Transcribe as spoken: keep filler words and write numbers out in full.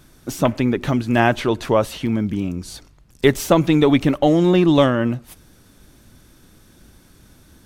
something that comes natural to us human beings. It's something that we can only learn